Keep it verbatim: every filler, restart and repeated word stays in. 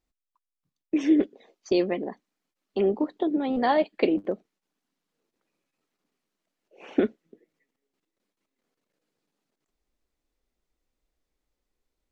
Sí, es verdad. En gustos no hay nada escrito.